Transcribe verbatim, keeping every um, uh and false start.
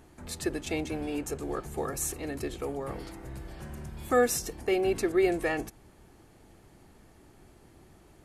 to the changing needs of the workforce in a digital world. First, they need to reinvent